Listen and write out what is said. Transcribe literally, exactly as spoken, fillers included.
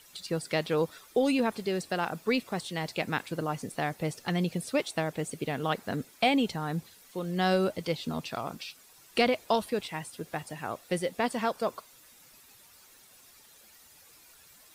to your schedule. All you have to do is fill out a brief questionnaire to get matched with a licensed therapist, and then you can switch therapists if you don't like them anytime for no additional charge. Get it off your chest with BetterHelp. Visit betterhelp dot com.